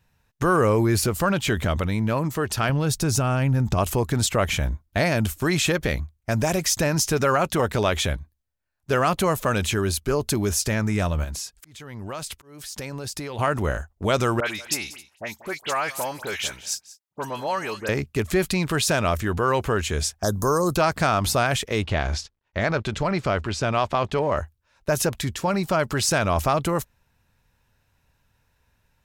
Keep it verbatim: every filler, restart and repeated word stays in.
Burrow is a furniture company known for timeless design and thoughtful construction, and free shipping, and that extends to their outdoor collection. Their outdoor furniture is built to withstand the elements, featuring rust-proof stainless steel hardware, weather-ready seats, and quick-dry foam cushions. For Memorial Day, get fifteen percent off your Burrow purchase at burrow.com slash ACAST and up to twenty-five percent off outdoor. That's up to twenty-five percent off outdoor.